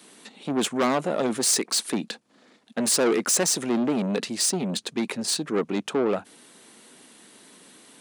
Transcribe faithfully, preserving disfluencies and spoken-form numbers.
He was rather over six feet, and so excessively lean that he seemed to be considerably taller.